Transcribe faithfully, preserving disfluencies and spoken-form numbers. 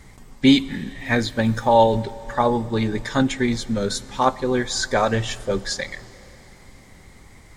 Beaton has been called probably the country's most popular Scottish folk singer.